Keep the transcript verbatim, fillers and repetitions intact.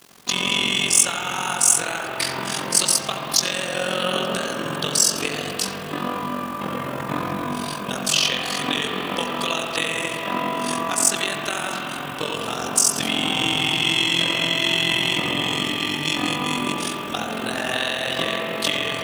Zázrak, co spatřil tento svět, nad všechny poklady a světa bohatství. Marné je ti